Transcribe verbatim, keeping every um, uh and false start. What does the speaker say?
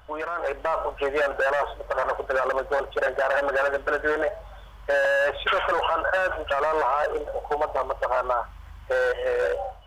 ويران إباق وجديان بيناس مثلا كنت على مجال كيران جارها مجال البلدين شبكة الوحان آد جلالها إن حكومتها مثلا